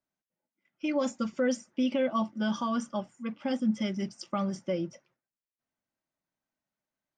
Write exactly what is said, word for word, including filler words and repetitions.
He was the first Speaker of the House of Representatives from the state.